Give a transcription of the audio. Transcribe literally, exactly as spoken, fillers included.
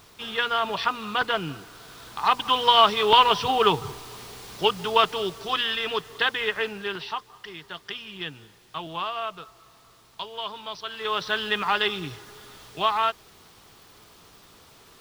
نبينا محمدا عبد الله ورسوله قدوة كل متبع للحق تقي أواب. اللهم صل وسلم عليه وعلى